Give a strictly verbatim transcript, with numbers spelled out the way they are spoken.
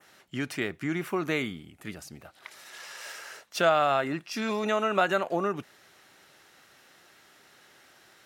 유투의 Beautiful Day 들으셨습니다. 자, 일 주년을 맞이하는 오늘부터